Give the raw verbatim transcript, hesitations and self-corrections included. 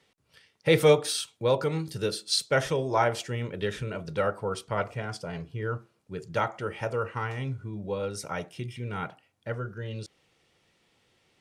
Hey folks, welcome to this special live stream edition of the Dark Horse Podcast. I am here with Doctor Heather Heying, who was, I kid you not, Evergreen's